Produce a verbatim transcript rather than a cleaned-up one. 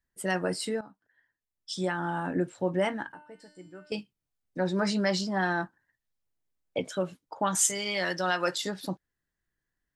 C'est la voiture qui a le problème. Après, toi, tu es bloqué. Alors, moi, j'imagine euh, être coincé euh, dans la voiture sans